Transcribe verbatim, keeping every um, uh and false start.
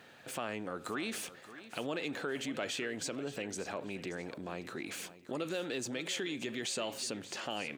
Identifying our grief, I want to encourage you by sharing some of the things that helped me during my grief. One of them is make sure you give yourself some time.